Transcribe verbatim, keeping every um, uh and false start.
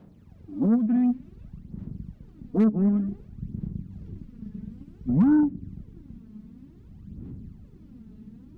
мудрый огонь.